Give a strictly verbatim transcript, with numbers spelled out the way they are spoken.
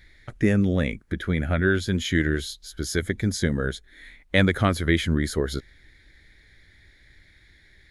locked-in link between hunters and shooters, specific consumers, and the conservation resources.